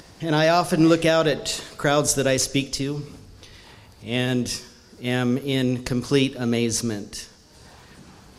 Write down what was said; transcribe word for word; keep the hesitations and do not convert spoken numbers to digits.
And I often look out at crowds that I speak to and am in complete amazement.